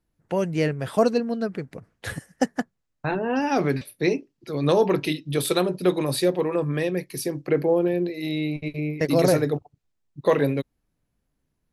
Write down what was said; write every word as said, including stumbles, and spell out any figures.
Pon y el mejor del mundo en ping-pong. Ah, perfecto. No, porque yo solamente lo conocía por unos memes que siempre ponen y, De y que correr. sale como corriendo.